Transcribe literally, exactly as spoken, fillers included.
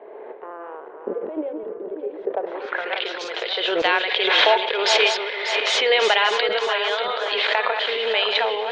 Dependendo do que você está buscando naquele momento, vai te ajudar naquele foco para você se lembrar toda manhã e ficar com aquilo em mente ao longo